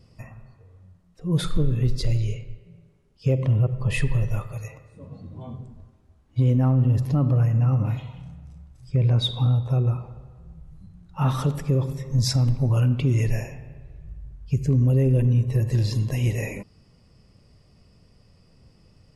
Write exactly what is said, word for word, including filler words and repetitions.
तो उसको भी चाहिए कि अपने रब का शुक्र अदा करे। ये इनाम जो इतना बड़ा इनाम है कि अल्लाह सुब्हानहू तआला आखिरत के वक्त इंसान को गारंटी दे रहा है कि तू मरेगा नहीं, तेरा दिल जिंदा ही रहेगा।